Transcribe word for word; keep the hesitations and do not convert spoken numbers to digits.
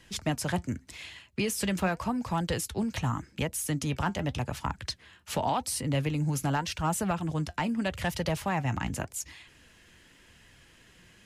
nicht mehr zu retten. Wie es zu dem Feuer kommen konnte, ist unklar. Jetzt sind die Brandermittler gefragt. Vor Ort in der Willinghusener Landstraße waren rund hundert Kräfte der Feuerwehr im Einsatz.